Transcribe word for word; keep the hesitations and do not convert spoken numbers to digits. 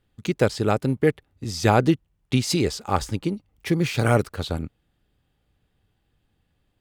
کہ ترسیلاتن پیٹھ زیادٕ ٹی سی ایس آسنہٕ کنۍ چھ مےٚ شرارت کھسان۔